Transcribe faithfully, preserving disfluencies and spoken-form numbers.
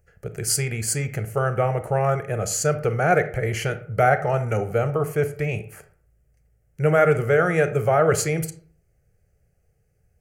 But the C D C confirmed Omicron in a symptomatic patient back on November fifteenth. No matter the variant, the virus seems